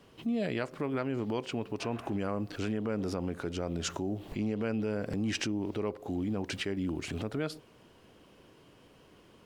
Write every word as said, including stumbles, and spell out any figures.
Nie, ja w programie wyborczym od początku miałem, że nie będę zamykać żadnych szkół i nie będę niszczył dorobku i nauczycieli, i uczniów. Natomiast